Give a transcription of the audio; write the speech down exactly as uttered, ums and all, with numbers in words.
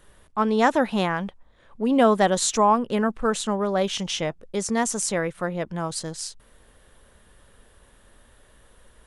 On the other hand, we know that a strong interpersonal relationship is necessary for hypnosis.